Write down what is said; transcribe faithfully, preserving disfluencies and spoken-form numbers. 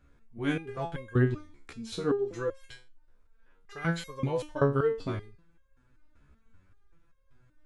Wind helping greatly, considerable drift. Tracks for the most part very plain.